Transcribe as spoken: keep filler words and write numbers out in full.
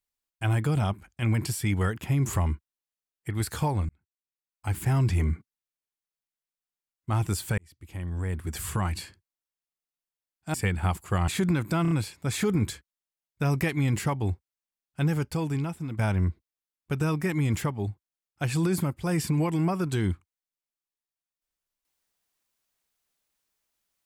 and I got up and went to see where it came from. It was Colin. I found him." Martha's face became red with fright. I said, half crying, "I shouldn't have done it. They shouldn't. They'll get me in trouble. I never told thee nothing about him, but they'll get me in trouble. I shall lose my place, and what'll mother do?"